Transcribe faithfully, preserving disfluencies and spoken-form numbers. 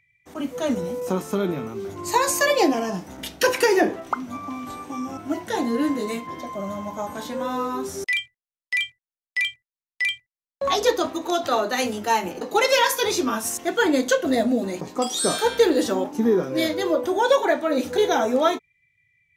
これいっかいめね。サラッサラにはならない。サラッサラにはならない。ピッカピカになる。こんな感じかな。もういっかい塗るんでね。じゃあこのまま乾かします。はい、じゃあトップコートだいにかいめ。これでラストにします。やっぱりね、ちょっとね、もうね、光ってきた。光ってるでしょ。綺麗だね。ね、でもところどころやっぱりね、光が弱い。